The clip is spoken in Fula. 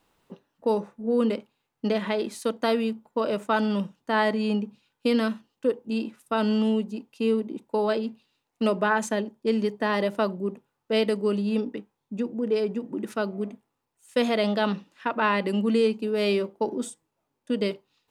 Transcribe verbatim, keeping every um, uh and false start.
ko hunde nde hay so tawi ko e fannu taarindi hina toɗɗi fannuuji kewɗi ko wayi no baasal ƴellitaare faggudu ɓeydagol yimɓe juɓɓuɗi e juɓɓuɗi faggudu feere ngam haɓaade nguleeki weeyo ko ustude